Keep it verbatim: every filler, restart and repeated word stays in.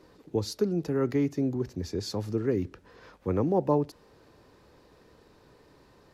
was still interrogating witnesses of the rape when a mob out